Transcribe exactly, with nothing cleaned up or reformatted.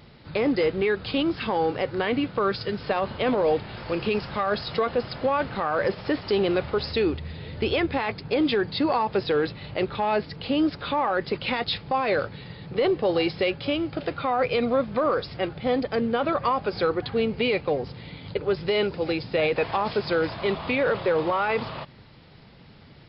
ended near King's home at ninety-first and South Emerald when King's car struck a squad car assisting in the pursuit. The impact injured two officers and caused King's car to catch fire. Then police say King put the car in reverse and pinned another officer between vehicles. It was then, police say, that officers, in fear of their lives,